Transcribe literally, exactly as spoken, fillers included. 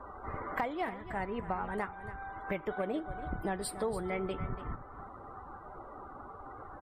కళ్యాణకారి భావన పెట్టుకొని నడుస్తూ ఉండండి.